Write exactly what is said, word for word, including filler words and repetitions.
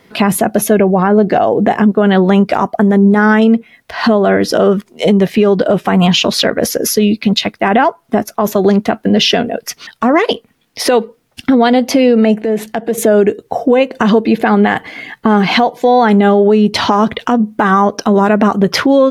podcast episode a while ago that I'm going to link up on the nine pillars of in the field of financial services. So you can check that out. That's also linked up in the show notes. All right. So I wanted to make this episode quick. I hope you found that uh, helpful. I know we talked about a lot about the tools